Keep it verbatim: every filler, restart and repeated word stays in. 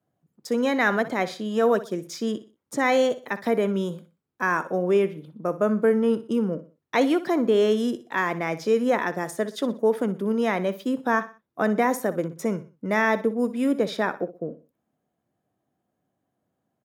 tun yana matashi ya wakilci Taye Academy a Owerri, babban birnin Imo. Ayyukan da ya yi a Najeriya a Gasar Cin Kofin Duniya na FIFA Under sabintin na dubu biyu da sha uku.